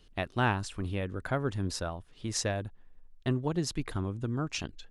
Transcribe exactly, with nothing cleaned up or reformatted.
At last, when he had recovered himself, he said, "And what is become of the merchant?"